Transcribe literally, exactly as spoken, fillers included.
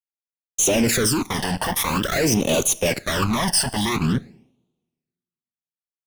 Seine Versuche, den Kupfer- und Eisenerzbergbau neu zu beleben,